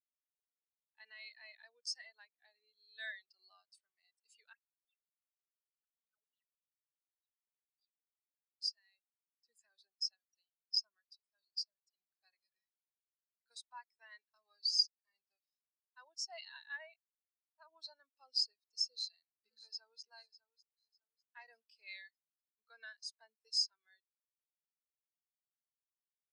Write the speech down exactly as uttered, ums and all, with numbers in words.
and I, I, I would say like I really learned a lot from it. If you say twenty seventeen, summer twenty seventeen, because back then I was kind of, I would say I, I that was an impulsive decision, because I was like, I don't care, I'm gonna spend this summer